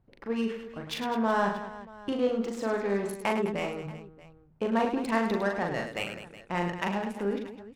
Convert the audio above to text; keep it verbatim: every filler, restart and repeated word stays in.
grief or trauma, eating disorders, anything, it might be time to work on those things, and I have a solution.